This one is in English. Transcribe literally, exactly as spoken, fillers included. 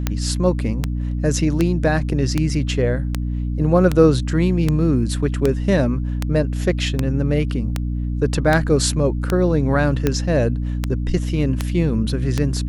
smoking as he leaned back in his easy chair, in one of those dreamy moods which with him meant fiction in the making, the tobacco smoke curling round his head, the Pythian fumes of his inspiration.